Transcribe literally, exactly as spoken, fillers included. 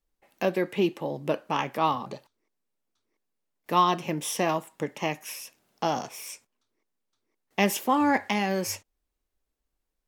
other people but by God. God Himself protects us. As far as